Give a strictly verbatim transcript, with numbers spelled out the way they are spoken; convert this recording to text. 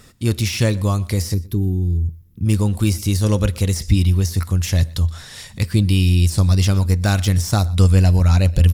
io ti scelgo anche se tu mi conquisti solo perché respiri, questo è il concetto. E quindi insomma diciamo che Dargen sa dove lavorare per